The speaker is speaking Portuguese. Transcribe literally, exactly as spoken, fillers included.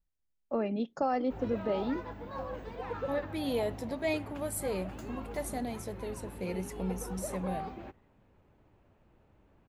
Oi, Nicole, tudo bem? Oi, Bia, tudo bem com você? Como que tá sendo aí sua terça-feira, esse começo de semana?